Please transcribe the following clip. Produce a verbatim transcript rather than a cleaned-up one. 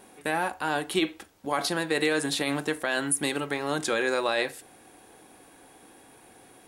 that. Uh, keep watching my videos and sharing with your friends. Maybe it'll bring a little joy to their life.